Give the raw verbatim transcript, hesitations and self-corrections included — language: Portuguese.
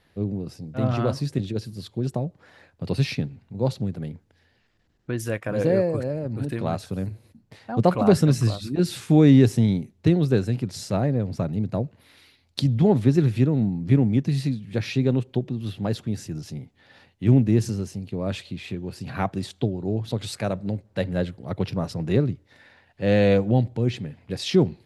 Eu, assim, tem dia que eu Aham. assisto, tem dia que eu assisto outras coisas e tal. Mas tô assistindo. Gosto muito também. Pois é, Mas cara, eu curto, é, é muito gostei muito. clássico, né? É Eu um tava clássico, conversando é um esses clássico. dias, foi assim, tem uns desenhos que eles saem, né? Uns anime e tal, que de uma vez eles viram, viram um mito e se- já chega no topo dos mais conhecidos, assim. E um desses, assim, que eu acho que chegou assim rápido, estourou, só que os caras não terminaram de- a continuação dele, é One Punch Man. Já assistiu?